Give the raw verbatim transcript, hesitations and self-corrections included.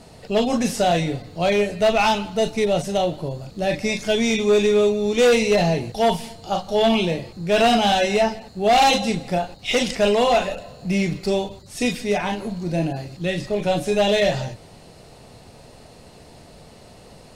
lagu dhisaayo way dabcan dadkii baa sida u kooban laakiin qabiil waliba uu leeyahay qof aqoon leh garanaya waajibka xilka loo dhiibto si fiican u gudanaya leeyahay kolkaan sida leeyahay